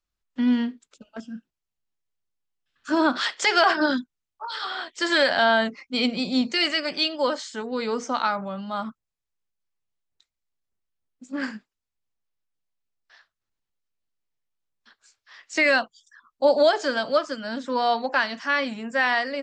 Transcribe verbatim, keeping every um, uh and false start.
嗯，怎么说？这个就是呃，你你你对这个英国食物有所耳闻吗？这个我我只能我只能说，我感觉它已经在类